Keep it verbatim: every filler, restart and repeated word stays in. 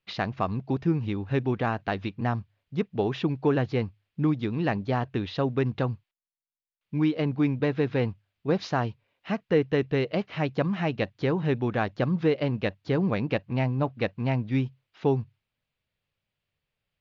sản phẩm của thương hiệu Hebora tại Việt Nam, giúp bổ sung collagen, nuôi dưỡng làn da từ sâu bên trong. Nguyen Nguyen bê vê vê en, website h t t p s hai chấm hai gạch chéo hebora chấm v n gạch chéo ngoãn gạch ngang ngọc gạch ngang duy, phone